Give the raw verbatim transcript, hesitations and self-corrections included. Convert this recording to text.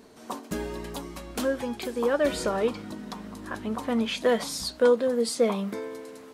Moving to the other side, having finished this, we'll do the same.